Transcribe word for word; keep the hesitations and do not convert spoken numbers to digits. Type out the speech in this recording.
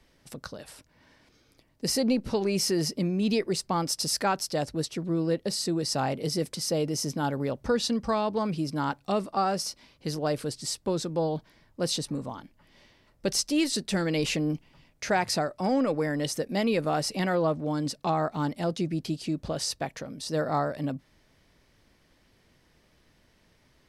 off a cliff. The Sydney police's immediate response to Scott's death was to rule it a suicide, as if to say this is not a real person problem, he's not of us, his life was disposable, let's just move on. But Steve's determination tracks our own awareness that many of us and our loved ones are on L G B T Q plus spectrums. There are an